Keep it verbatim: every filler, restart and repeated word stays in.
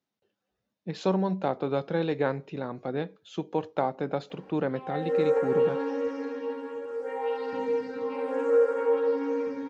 È sormontato da tre eleganti lampade supportate da strutture metalliche ricurve.